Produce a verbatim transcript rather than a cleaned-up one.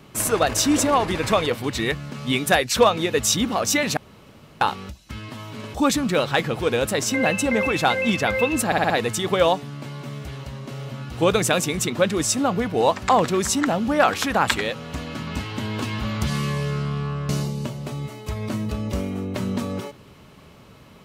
四万七千澳币的创业扶持，赢在创业的起跑线上。获胜者还可获得在新南见面会上一展风采的机会哦。活动详情请关注新浪微博“澳洲新南威尔士大学”。